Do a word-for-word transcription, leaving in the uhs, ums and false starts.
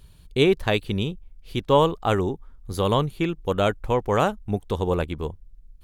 এই ঠাইখিনি শীতল আৰু জ্বলনশীল পদাৰ্থৰ পৰা মুক্ত হ'ব লাগিব।